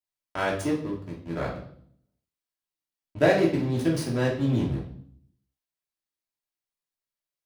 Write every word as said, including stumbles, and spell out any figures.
а те только и рады. Далее перенесемся на Апеннины.